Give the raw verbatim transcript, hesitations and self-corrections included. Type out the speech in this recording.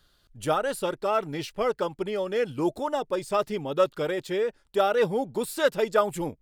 જ્યારે સરકાર નિષ્ફળ કંપનીઓને લોકોના પૈસાથી મદદ કરે છે, ત્યારે હું ગુસ્સે થઈ જાઉં છું.